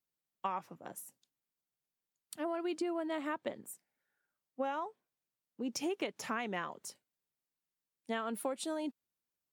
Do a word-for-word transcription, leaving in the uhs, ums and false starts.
off of us. And what do we do when that happens? Well, we take a time out. Now, unfortunately,